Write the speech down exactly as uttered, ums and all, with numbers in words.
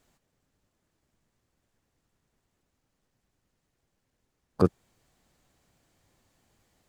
كنت